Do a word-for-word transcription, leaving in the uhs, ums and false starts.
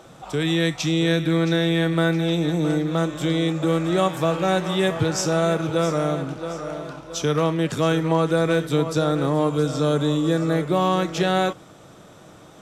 تو یکی دونه منی، من تو این دنیا فقط یه پسر دارم. چرا میخوای مادرتو تنها بذاری؟ یه نگاه کرد